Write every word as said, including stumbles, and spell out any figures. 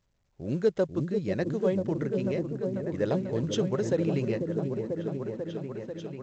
உங்க தப்புக்கு எனக்கு ஃபைன் போட்டிருக்கீங்க. இதெல்லாம் கொஞ்சம் கூட சரியில்லைங்க.